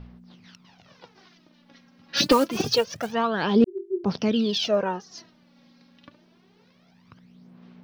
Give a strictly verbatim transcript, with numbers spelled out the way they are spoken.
Что ты сейчас сказала, Али? Повтори еще раз.